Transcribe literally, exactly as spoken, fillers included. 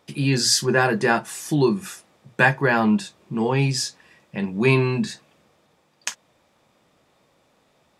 is without a doubt full of background noise and wind